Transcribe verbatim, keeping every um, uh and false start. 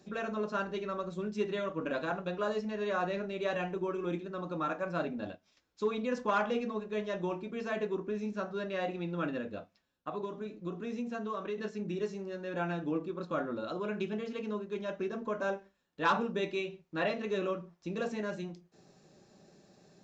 Player എന്നുള്ള സ്ഥാനത്തേക്ക് നമുക്ക് സുനിൽ ഛേത്രിയെ കൊണ്ടുവരാം. കാരണം ബംഗ്ലാദേശിനെതിരെ അദ്ദേഹം നേടിയ രണ്ട് ഗോളുകൾ ഒരിക്കലും നമുക്ക് മറക്കാൻ സാധിക്കുന്നില്ല. സോ ഇന്ത്യൻ സ്ക്വാഡിലേക്ക് നോക്കിക്കഴിഞ്ഞാൽ ഗോൾ കീപ്പേഴ്സ് ആയിട്ട് ഗുർപ്രീത് സിംഗ് സന്ധു തന്നെയായിരിക്കും ഇന്നും അണിനിരക്കുക. അപ്പൊ ഗുർപ്രീത് സിംഗ് സന്ധു, അമരീന്ദർ സിംഗ്, ധീരജ് സിംഗ് എന്നിവരാണ് ഗോൾ കീപ്പർ സ്ക്വാഡിലുള്ളത്. അതുപോലെ ഡിഫൻഡേഴ്സിലേക്ക് നോക്കിക്കഴിഞ്ഞാൽ പ്രീതം കോട്ടാൽ, രാഹുൽ ബേക്കെ, നരേന്ദ്ര ഗെഹ്ലോട്ട്, ചിംഗലസേന സിംഗ്,